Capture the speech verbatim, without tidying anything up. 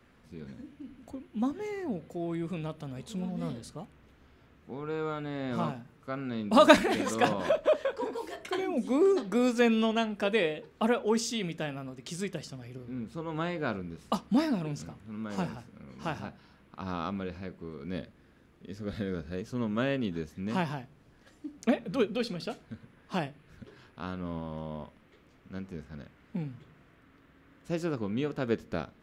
ですよね。これ豆をこういう風になったのはいつ頃なんですか？これはね、はい、分かんないんですけどこれも偶, 偶然のなんかであれ美味しいみたいなので気づいた人がいる、うん、その前があるんです。あ、前があるんですか？うん、その前があるんです。はいはいはいはい、あ, あんまり早くね急がないでください。その前にですね、はいはい、え ど, どうしました？はいあのー、なんていうんですかね、うん、最初はこう実を食べてた